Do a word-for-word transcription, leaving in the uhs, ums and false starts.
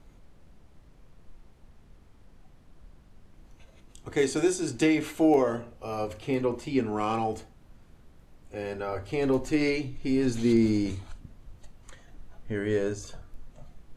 Okay, so this is day four of Candle T and Ronald. And uh, Candle T, he is the, here he is,